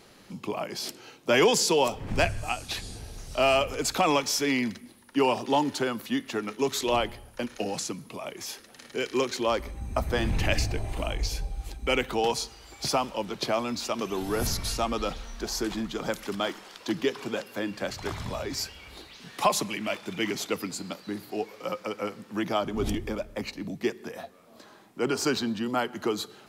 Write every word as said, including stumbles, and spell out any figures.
place. They all saw that much. Uh, it's kind of like seeing your long-term future, and it looks like an awesome place. It looks like a fantastic place. But of course, some of the challenge, some of the risks, some of the decisions you'll have to make to get to that fantastic place possibly make the biggest difference before, uh, uh, regarding whether you ever actually will get there. The decisions you make, because